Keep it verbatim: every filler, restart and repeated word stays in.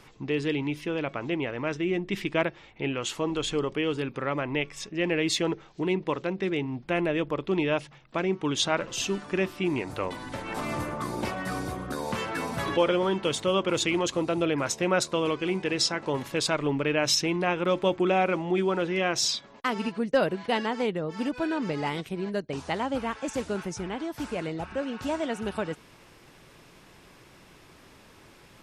desde el inicio de la pandemia, además de identificar en los fondos europeos del programa Next Generation una importante ventana de oportunidad para impulsar su crecimiento. Por el momento es todo, pero seguimos contándole más temas, todo lo que le interesa con César Lumbreras en Agropopular. Muy buenos días. Agricultor, ganadero, Grupo Nombela en Girindote y Talavera es el concesionario oficial en la provincia de los mejores